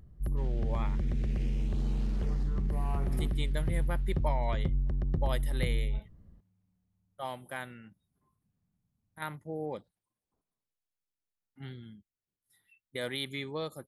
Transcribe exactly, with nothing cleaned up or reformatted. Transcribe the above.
ครัวจริงๆต้องเรียกว่าพี่ปอยปอยทะเลตอมกันห้ามพูดอืมเดี๋ยวรีวิวเวอร์เขา